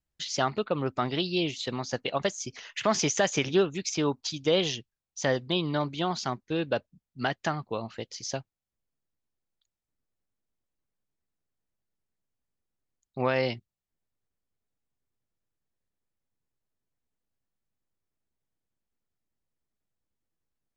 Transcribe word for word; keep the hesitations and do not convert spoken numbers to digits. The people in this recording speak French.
C'est un peu comme le pain grillé, justement. Ça fait... En fait, c'est... je pense que c'est ça, c'est lié, vu que c'est au petit-déj, ça met une ambiance un peu bah, matin, quoi, en fait, c'est ça. Ouais,